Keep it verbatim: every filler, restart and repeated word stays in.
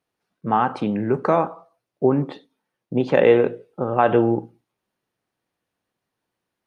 Martin Lücker und Michael Radoujub.